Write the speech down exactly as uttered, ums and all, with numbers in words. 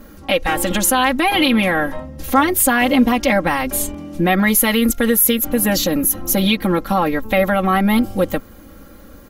a passenger side vanity mirror, front side impact airbags, memory settings for the seat's positions so you can recall your favorite alignment with the